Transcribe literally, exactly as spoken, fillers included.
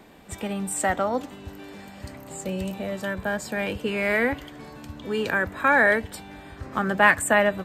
It's getting settled. See, here's our bus right here. We are parked on the back side of a